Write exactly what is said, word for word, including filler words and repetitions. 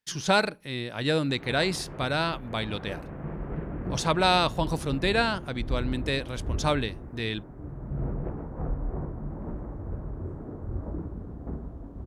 usar eh, allá donde queráis para bailotear. Os habla Juanjo Frontera, habitualmente responsable del